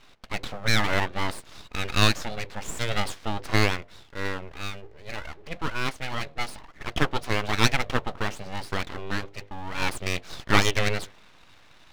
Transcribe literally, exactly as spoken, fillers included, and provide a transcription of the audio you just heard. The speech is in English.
a career out of this and actually pursue this full time. Um, and, you know, people ask me like this a couple times, like I get a couple questions this like a month, people will ask me, are you doing this